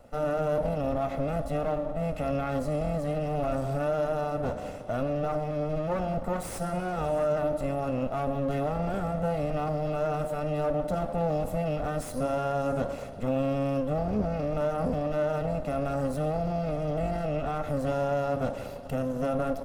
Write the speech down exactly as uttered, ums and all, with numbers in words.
رحمة ربك العزيز الوهاب أم لهم ملك السماوات والأرض وما بينهما فليرتقوا في الأسباب جند ما هنالك مهزوم من الأحزاب كذبت